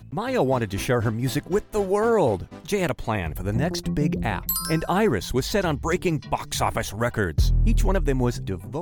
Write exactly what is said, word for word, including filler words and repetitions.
Maya wanted to share her music with the world. Jay had a plan for the next big app, and Iris was set on breaking box office records. Each one of them was devoted